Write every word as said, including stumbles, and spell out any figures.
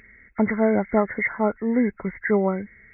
Andrea felt his heart leap with joy.